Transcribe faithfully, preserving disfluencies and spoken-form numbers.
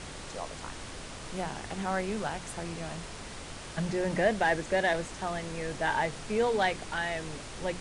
do all the time. Yeah, and how are you, Lex? How are you doing? I'm doing good. Vibe is good. I was telling you that I feel like I'm like